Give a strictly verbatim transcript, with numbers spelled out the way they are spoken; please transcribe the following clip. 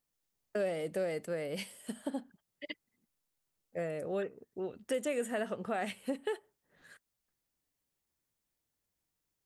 对对对，对我我对这个猜的很快。